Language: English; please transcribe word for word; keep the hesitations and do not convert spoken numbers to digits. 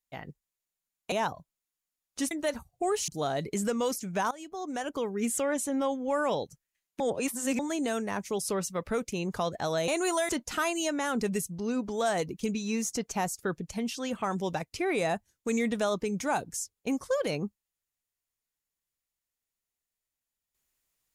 Again. A L. Just that horse blood is the most valuable medical resource in the world. This is the only known natural source of a protein called L A, and we learned a tiny amount of this blue blood can be used to test for potentially harmful bacteria when you're developing drugs, including